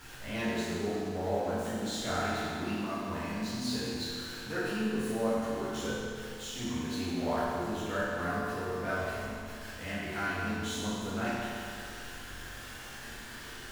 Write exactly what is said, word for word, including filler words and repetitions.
And as the golden ball went through the sky to gleam on lands and cities, there came before him towards it, stooping as he walked with his dark brown cloak about him, and behind him slunk the night.